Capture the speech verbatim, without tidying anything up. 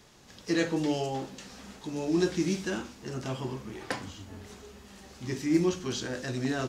era como, como una tirita en el trabajo por proyectos. Decidimos pues eliminar